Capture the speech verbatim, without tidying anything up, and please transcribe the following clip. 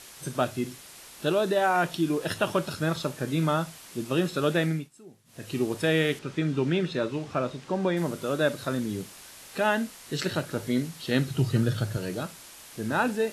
קצת בעתיד, אתה לא יודע כאילו איך אתה יכול לתכנן עכשיו קדימה לדברים שאתה לא יודע אם הם יצאו. אתה כאילו רוצה קלפים דומים שיעזרו לך לעשות קומבואים, אבל אתה לא יודע בכלל אם יהיו. כאן יש לך קלפים שהם פתוחים לך כרגע, ומעל זה